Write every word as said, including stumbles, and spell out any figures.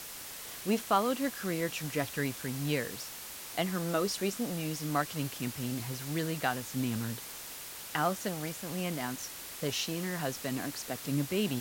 We've followed her career trajectory for years, and her most recent news and marketing campaign has really got us enamored. Allison recently announced that she and her husband are expecting a baby,